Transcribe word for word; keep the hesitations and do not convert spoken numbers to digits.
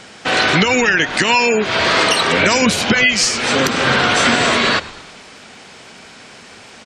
Nowhere to go. No space.